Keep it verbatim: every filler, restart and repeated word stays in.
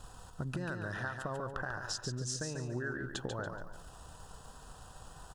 Again a half hour passed in the same weary toil.